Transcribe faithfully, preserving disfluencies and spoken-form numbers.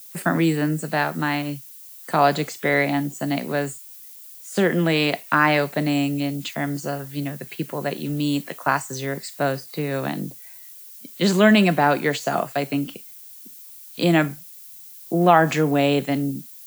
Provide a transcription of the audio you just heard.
different reasons about my college experience. And it was certainly eye-opening in terms of, you know, the people that you meet, the classes you're exposed to, and just learning about yourself, I think, in a larger way than